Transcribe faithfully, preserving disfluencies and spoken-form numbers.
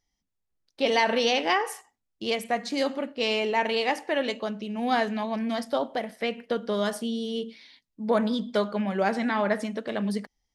que la riegas y está chido porque la riegas pero le continúas, no, no es todo perfecto, todo así bonito como lo hacen ahora. Siento que la música